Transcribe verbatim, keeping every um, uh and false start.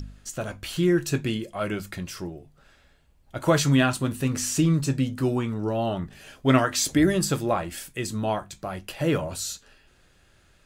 that appear to be out of control. A question we ask when things seem to be going wrong, when our experience of life is marked by chaos